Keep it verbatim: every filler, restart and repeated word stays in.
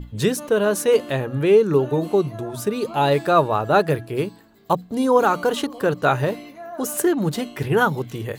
जिस तरह से एमवे लोगों को दूसरी आय का वादा करके अपनी ओर आकर्षित करता है, उससे मुझे घृणा होती है।